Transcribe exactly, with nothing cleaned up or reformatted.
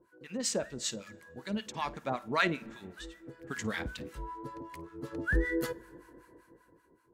In this episode, we're going to talk about writing tools for drafting.